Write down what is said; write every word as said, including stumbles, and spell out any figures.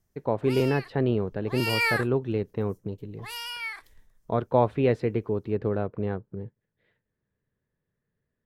Coffee लेना अच्छा नहीं होता, लेकिन बहुत सारे लोग लेते हैं उठने के लिए। और कॉफ़ी एसिडिक होती है थोड़ा अपने आप में।